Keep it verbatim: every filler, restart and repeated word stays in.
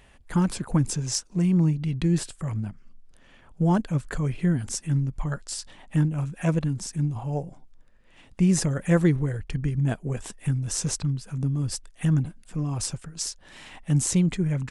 consequences lamely deduced from them, want of coherence in the parts, and of evidence in the whole. These are everywhere to be met with in the systems of the most eminent philosophers, and seem to have